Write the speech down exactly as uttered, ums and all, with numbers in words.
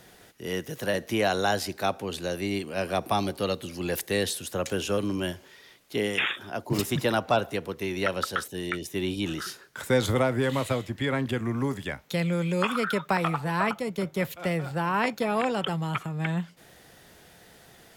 ε, τετραετία αλλάζει κάπως, δηλαδή αγαπάμε τώρα τους βουλευτές, τους τραπεζώνουμε και ακολουθεί και ένα πάρτι από ό,τι διάβασα στη, στη Ριγίλης. Χθες βράδυ έμαθα ότι πήραν και λουλούδια. Και λουλούδια και παϊδάκια και κεφτεδάκια, όλα τα μάθαμε.